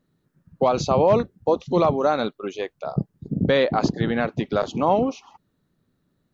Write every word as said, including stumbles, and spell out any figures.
Qualsevol pot col·laborar en el projecte, bé escrivint articles nous,